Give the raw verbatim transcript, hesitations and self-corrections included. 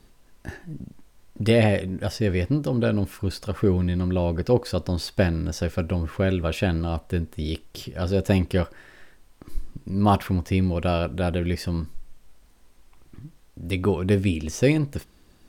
det är, alltså jag vet inte om det är någon frustration inom laget också, att de spänner sig för att de själva känner att det inte gick. Alltså jag tänker matchen mot Timrå där, där det liksom det går, det vill sig inte